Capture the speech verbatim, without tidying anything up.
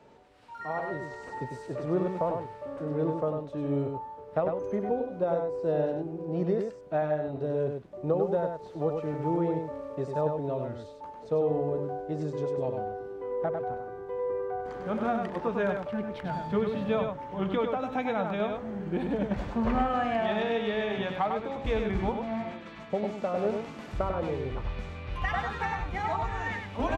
Uh, it's, it's, it's really fun. It's really fun to help people that uh, need this and uh, know that what you're doing is helping others. So this is just lovely. Happy time. 연탄 어떠세요? 좋죠. 좋으시죠? 올겨울 따뜻하게 나세요? 네. 고마워요. 예, 예, 예. 다음에 또 올게요, 그리고. 봄 따는 사람입니다. 따뜻한 겨울!